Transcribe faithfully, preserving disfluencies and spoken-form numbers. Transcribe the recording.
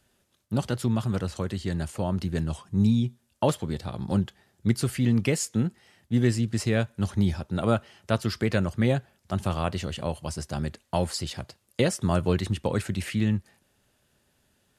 Noch dazu machen wir das heute hier in einer Form, die wir noch nie ausprobiert haben und mit so vielen Gästen, wie wir sie bisher noch nie hatten. Aber dazu später noch mehr, dann verrate ich euch auch, was es damit auf sich hat. Erstmal wollte ich mich bei euch für die vielen